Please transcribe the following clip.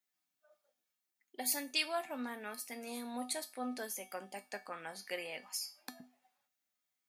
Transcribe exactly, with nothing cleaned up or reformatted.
Los antiguos romanos tenían muchos puntos de contacto con los griegos.